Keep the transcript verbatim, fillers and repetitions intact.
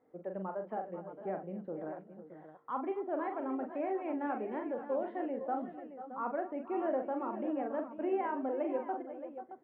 விட்டது மதச்சார்பின்மைக்கு அப்படின்னு சொல்றாரு. அப்படின்னு சொன்னா இப்ப நம்ம கேள்வி என்ன அப்படின்னா, இந்த சோசியலிசம் அப்புறம் செக்யூலரிசம் அப்படிங்கறத ப்ரீஆம்பிள்ல எப்ப